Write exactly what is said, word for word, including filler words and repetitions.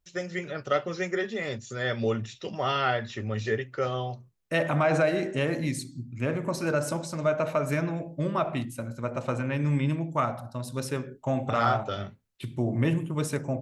tem que vir- entrar com os ingredientes, né? Molho de tomate, manjericão. É, mas aí é isso. Leve em consideração que você não vai estar fazendo uma pizza, né? Você vai estar fazendo aí no mínimo quatro. Então, se você Ah, comprar, tá. tipo, mesmo que você compre